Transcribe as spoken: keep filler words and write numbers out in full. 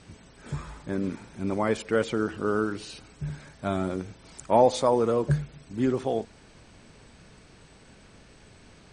and and the wife's dresser, hers, uh, all solid oak, beautiful.